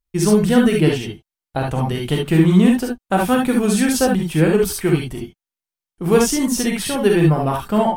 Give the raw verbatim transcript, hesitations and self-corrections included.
Ils ont bien dégagé. Attendez quelques minutes afin que vos yeux s'habituent à l'obscurité. Voici une sélection d'événements marquants